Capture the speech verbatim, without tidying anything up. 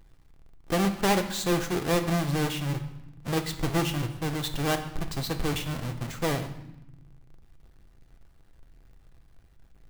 Democratic social organization makes provision for this direct participation and control.